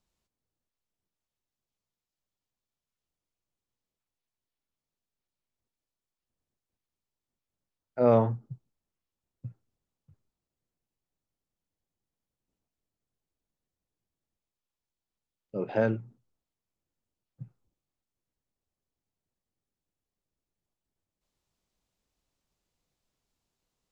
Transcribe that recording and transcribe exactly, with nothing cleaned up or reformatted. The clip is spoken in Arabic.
اه. طب حلو.